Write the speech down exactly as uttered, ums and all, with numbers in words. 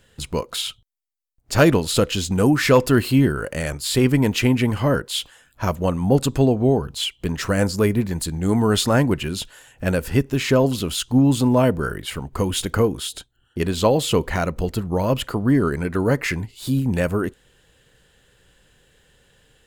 books. Titles such as No Shelter Here and Saving and Changing Hearts have won multiple awards, been translated into numerous languages, and have hit the shelves of schools and libraries from coast to coast. It has also catapulted Rob's career in a direction he never expected.